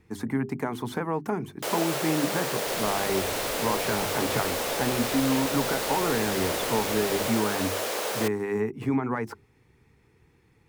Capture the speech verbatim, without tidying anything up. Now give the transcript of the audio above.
the Security Council several times. It's always been vetoed by Russia and China. And if you look at other areas of the U N, the human rights